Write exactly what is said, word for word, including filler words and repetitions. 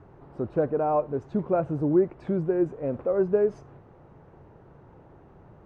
So check it out. There's two classes a week, Tuesdays and Thursdays.